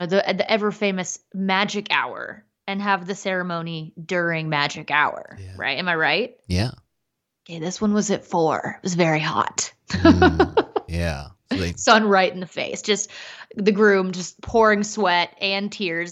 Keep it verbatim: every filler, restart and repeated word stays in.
the the ever famous magic hour, and have the ceremony during magic hour. Yeah. Right? Am I right? Yeah. Okay, this one was at four. It was very hot. mm, yeah. So they... Sun right in the face. Just the groom just pouring sweat and tears.